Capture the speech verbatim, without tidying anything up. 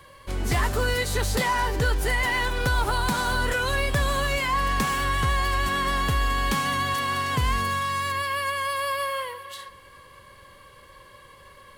Дякую, що шлях до темного руйнуєш.